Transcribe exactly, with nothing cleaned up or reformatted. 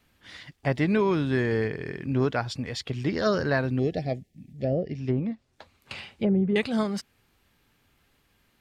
Er det noget, øh, noget, der har sådan eskaleret, eller er det noget, der har været i længe? Jamen i virkeligheden